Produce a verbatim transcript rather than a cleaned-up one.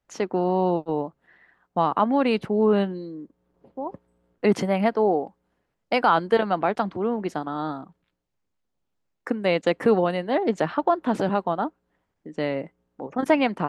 치고 막 아무리 좋은 수업을 진행해도 애가 안 들으면 말짱 도루묵이잖아. 근데 이제 그 원인을 이제 학원 탓을 하거나 이제 뭐 선생님 탓